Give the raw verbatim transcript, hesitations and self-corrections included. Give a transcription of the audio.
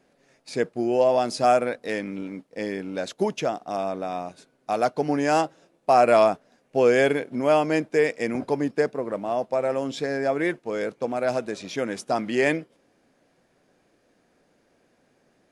se pudo avanzar en, en la escucha a la, a la comunidad para poder nuevamente en un comité programado para el once de abril poder tomar esas decisiones. También